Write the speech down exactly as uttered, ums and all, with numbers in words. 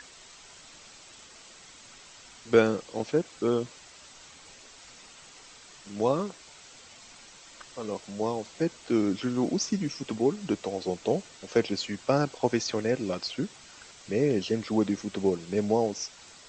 Ben, en fait, euh, moi, alors moi, en fait, euh, je joue aussi du football de temps en temps. En fait, je suis pas un professionnel là-dessus, mais j'aime jouer du football. Mais moi,